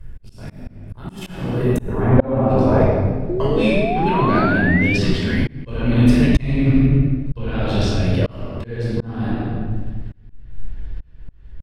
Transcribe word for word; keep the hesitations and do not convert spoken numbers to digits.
It's like, I'm just trying to relate to Durango. I was like, oh, we, we don't got nothing this extreme. But I mean, it's entertaining. But I was just like, yo, there's not,